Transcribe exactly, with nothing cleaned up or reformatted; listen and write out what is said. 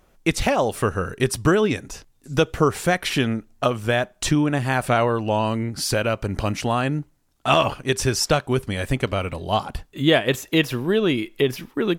It's hell for her. It's brilliant. The perfection of that two and a half hour long setup and punchline. Oh, it's has stuck with me. I think about it a lot. Yeah, it's it's really it's really